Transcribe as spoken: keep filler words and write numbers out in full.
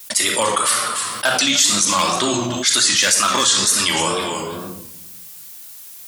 Матери орков отлично знал ту, что сейчас набросилась на него.